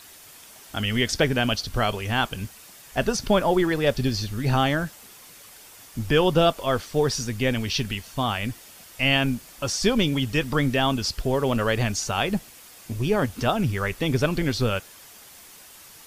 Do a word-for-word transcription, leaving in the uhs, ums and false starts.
I mean, we expected that much to probably happen. At this point, all we really have to do is just rehire, build up our forces again, and we should be fine. And assuming we did bring down this portal on the right-hand side, we are done here, I think, because I don't think there's a...